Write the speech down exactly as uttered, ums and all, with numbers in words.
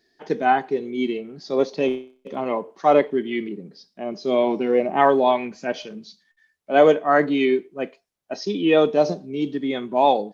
to back in meetings. So let's take, I don't know, product review meetings. And so they're in hour long sessions. But I would argue like a C E O doesn't need to be involved